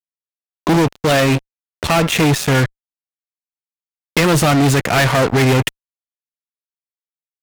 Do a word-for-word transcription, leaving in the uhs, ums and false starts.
Google Play, Podchaser, Amazon Music, iHeartRadio,